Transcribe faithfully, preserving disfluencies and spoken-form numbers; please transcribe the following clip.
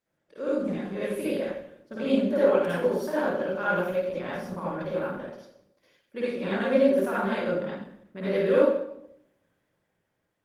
unga gör fel, som inte ordnar bostäder åt alla flyktingar som kommer till landet. Flyktingarna vill inte stanna i Ungern, men det beror